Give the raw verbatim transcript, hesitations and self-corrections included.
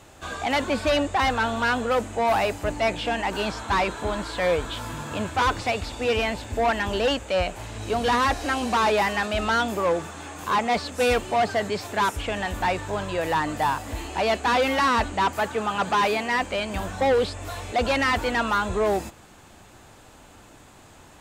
And at the same time, ang mangrove po ay protection against typhoon surge. In fact, sa experience po ng Leyte, yung lahat ng bayan na may mangrove, uh, na-spare po sa destruction ng Typhoon Yolanda. Kaya tayong lahat, dapat yung mga bayan natin, yung coast, lagyan natin ng mangrove.